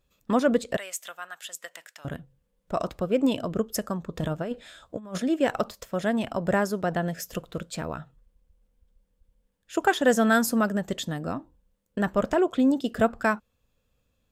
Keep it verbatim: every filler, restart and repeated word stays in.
Może być rejestrowana przez detektory. Po odpowiedniej obróbce komputerowej umożliwia odtworzenie obrazu badanych struktur ciała. Szukasz rezonansu magnetycznego? Na portalu kliniki kropka